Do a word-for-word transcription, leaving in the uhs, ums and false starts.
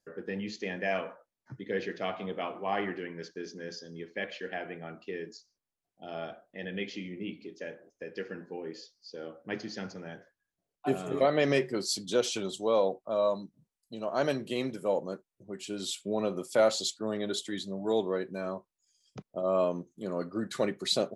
but then you stand out because you're talking about why you're doing this business and the effects you're having on kids. Uh, and it makes you unique. It's that, that different voice. So my two cents on that. If, um, if I may make a suggestion as well, um, you know, I'm in game development, which is one of the fastest growing industries in the world right now. Um, you know, it grew twenty percent